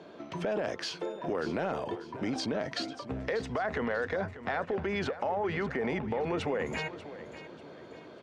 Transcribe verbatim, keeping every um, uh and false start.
FedEx, where now meets next. It's back, America. Applebee's all-you-can-eat boneless wings.